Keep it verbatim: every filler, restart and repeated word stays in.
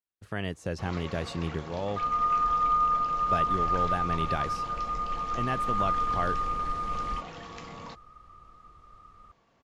different. It says how many dice you need to roll, but you'll roll that many dice. And that's the luck part.